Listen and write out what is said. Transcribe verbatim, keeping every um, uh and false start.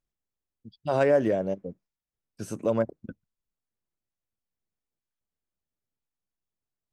İşte hayal yani. Evet. Kısıtlama.